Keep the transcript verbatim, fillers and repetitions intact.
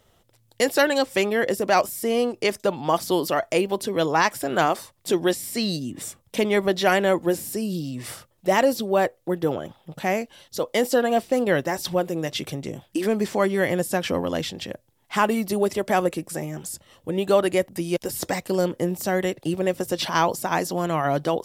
Inserting a finger is about seeing if the muscles are able to relax enough to receive. Can your vagina receive? That is what we're doing, okay? So inserting a finger, that's one thing that you can do, even before you're in a sexual relationship. How do you do with your pelvic exams? When you go to get the, the speculum inserted, even if it's a child-sized one or adult